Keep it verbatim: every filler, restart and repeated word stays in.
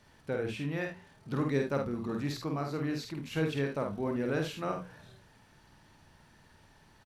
w Tereszynie, drugi etap był w Grodzisku Mazowieckim, trzeci etap było Leszno.